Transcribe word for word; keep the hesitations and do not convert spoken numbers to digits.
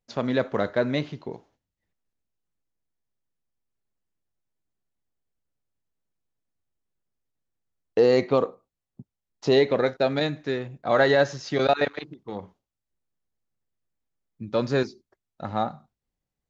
familia por acá en México. Eh, cor- sí, correctamente. Ahora ya es Ciudad de México. Entonces, ajá.